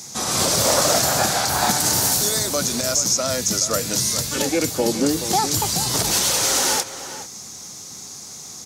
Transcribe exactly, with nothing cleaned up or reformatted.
There ain't a bunch of NASA scientists writing this. Can I get a cold drink? Yeah.